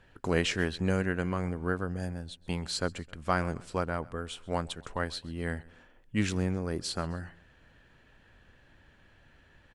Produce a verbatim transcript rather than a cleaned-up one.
The glacier is noted among the rivermen as being subject to violent flood outbursts once or twice a year, usually in the late summer.